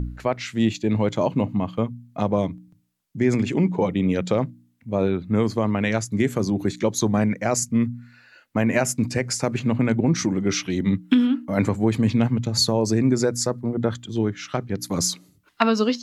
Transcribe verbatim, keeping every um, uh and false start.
Quatsch, wie ich den heute auch noch mache, aber wesentlich unkoordinierter, weil ne, das waren meine ersten Gehversuche. Ich glaube, so meinen ersten, meinen ersten Text habe ich noch in der Grundschule geschrieben. Mhm. Einfach, wo ich mich nachmittags zu Hause hingesetzt habe und gedacht, so, ich schreibe jetzt was. Aber so richtig